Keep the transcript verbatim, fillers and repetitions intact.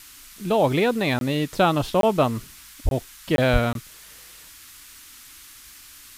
lagledningen, i tränarstaben och eh,